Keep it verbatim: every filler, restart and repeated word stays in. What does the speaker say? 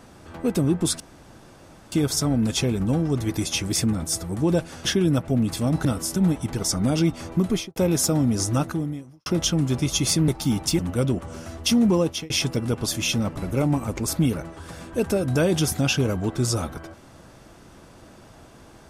В этом выпуске в самом начале нового две тысячи восемнадцатого года решили напомнить вам канадцатым и персонажей мы посчитали самыми знаковыми в ушедшем в две тысячи семнадцатом году, чему была чаще тогда посвящена программа «Атлас мира». Это дайджест нашей работы за год.